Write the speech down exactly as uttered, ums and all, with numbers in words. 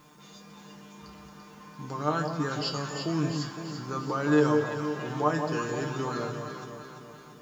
братья Шахунц заболел, у матери ребенок.